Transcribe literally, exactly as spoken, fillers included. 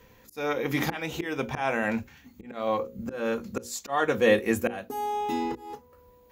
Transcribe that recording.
So if you kind of hear the pattern, you know, the, the start of it is that